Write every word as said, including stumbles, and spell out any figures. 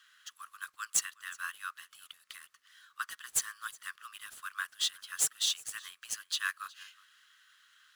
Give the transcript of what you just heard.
és orgona koncerttel várja a betérőket. A Debrecen Nagy Templomi Református Egyházközség Zenei Bizottsága